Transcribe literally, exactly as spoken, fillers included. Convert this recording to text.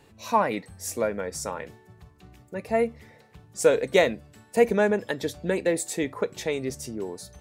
hide slow-mo sign. Okay, so again, take a moment and just make those two quick changes to yours.